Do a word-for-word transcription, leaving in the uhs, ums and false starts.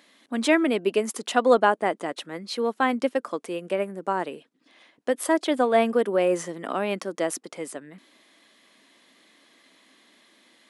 When Germany begins to trouble about that Dutchman, she will find difficulty in getting the body. But such are the languid ways of an Oriental despotism.